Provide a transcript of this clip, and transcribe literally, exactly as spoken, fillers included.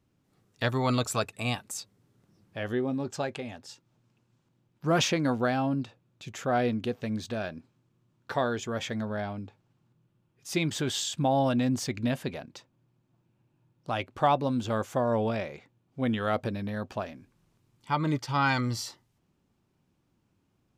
Everyone looks like ants. Everyone looks like ants. Rushing around to try and get things done. Cars rushing around. It seems so small and insignificant. Like problems are far away when you're up in an airplane. How many times